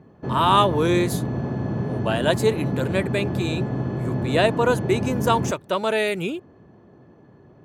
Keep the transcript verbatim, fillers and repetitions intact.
आवयस, मोबायलाचेर internet banking you. P. I. परस बेगीन जावंक शकता मरे न्ही?